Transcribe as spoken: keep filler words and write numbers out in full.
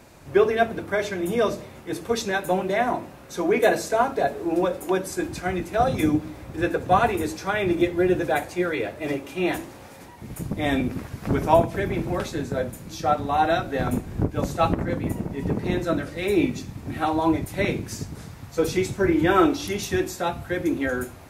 Building up the pressure in the heels is pushing that bone down. So we got to stop that. What, what's it trying to tell you is that the body is trying to get rid of the bacteria, and it can't. And with all cribbing horses, I've shot a lot of them, they'll stop cribbing. It depends on their age and how long it takes. So she's pretty young. She should stop cribbing here